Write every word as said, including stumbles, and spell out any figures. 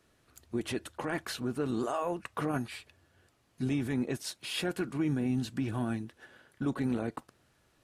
which it cracks with a loud crunch, leaving its shattered remains behind, looking like